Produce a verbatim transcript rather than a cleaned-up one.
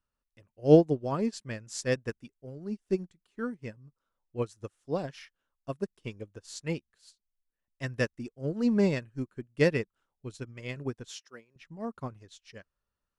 And all the wise men said that the only thing to cure him was the flesh of the king of the snakes, and that the only man who could get it was a man with a strange mark on his chest.